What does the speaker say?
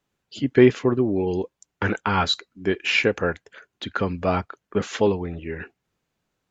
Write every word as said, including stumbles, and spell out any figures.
He paid for the wool and asked the shepherd to come back the following year.